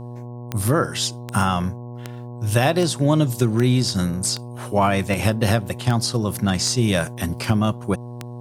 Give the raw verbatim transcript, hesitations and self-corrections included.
verse. Um, that is one of the reasons why they had to have the Council of Nicaea and come up with